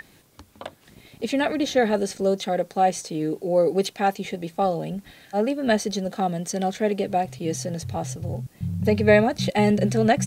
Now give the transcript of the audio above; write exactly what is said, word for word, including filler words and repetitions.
If you're not really sure how this flowchart applies to you, or which path you should be following, I'll leave a message in the comments and I'll try to get back to you as soon as possible. Thank you very much, and until next time.